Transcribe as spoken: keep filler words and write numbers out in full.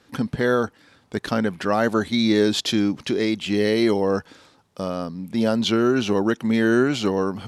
compare the kind of driver he is to, to A J or um, the Unzers or Rick Mears or